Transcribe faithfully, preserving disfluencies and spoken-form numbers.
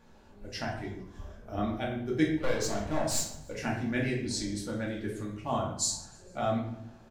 are tracking. Um, and the big players like us are tracking many indices for many different clients. Um,